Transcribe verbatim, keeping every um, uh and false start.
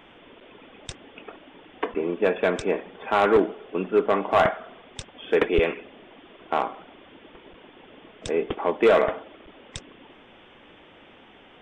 点一下相片，插入文字方块，水平，啊，哎，跑掉了。